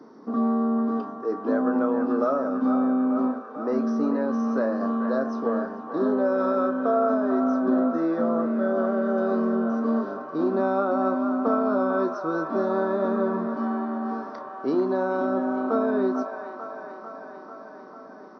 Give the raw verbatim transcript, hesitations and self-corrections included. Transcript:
They've never known love, makes Ina sad, that's why Ina fights with the orphans. Ina fights with them. Ina fights